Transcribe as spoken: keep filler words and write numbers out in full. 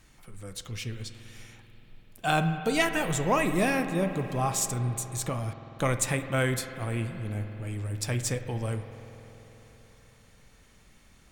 for vertical shooters. Um, but yeah, that was all right. Yeah, yeah, good blast, and it's got a got a tape mode, that is, you know, where you rotate it. Although